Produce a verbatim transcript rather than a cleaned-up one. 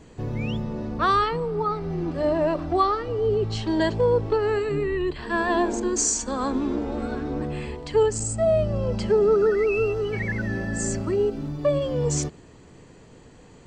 I wonder why each little bird has a someone to sing to. Sweet things